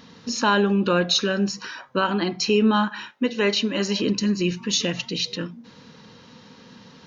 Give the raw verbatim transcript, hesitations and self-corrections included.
Zahlungen Deutschlands waren ein Thema, mit welchem er sich intensiv beschäftigte.